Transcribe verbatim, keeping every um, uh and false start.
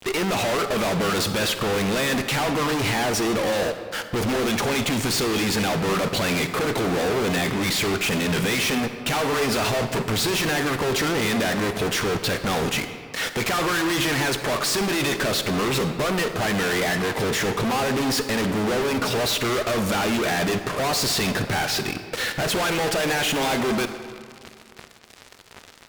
In the heart of Alberta's best-growing land, Calgary has it all. With more than twenty-two facilities in Alberta playing a critical role in ag research and innovation, Calgary is a hub for precision agriculture and agricultural technology. The Calgary region has proximity to customers, abundant primary agricultural commodities, and a growing cluster of value-added processing capacity. That's why multinational agribusiness